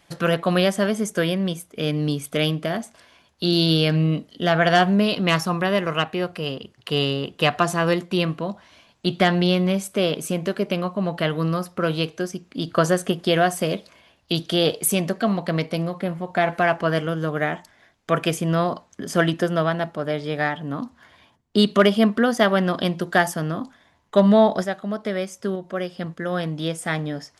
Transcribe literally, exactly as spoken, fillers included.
porque como ya sabes, estoy en mis, en mis treintas y em, la verdad me, me asombra de lo rápido que, que, que ha pasado el tiempo y también este, siento que tengo como que algunos proyectos y, y cosas que quiero hacer y que siento como que me tengo que enfocar para poderlos lograr, porque si no, solitos no van a poder llegar, ¿no? Y por ejemplo, o sea, bueno, en tu caso, ¿no? ¿Cómo, o sea, cómo te ves tú, por ejemplo, en diez años?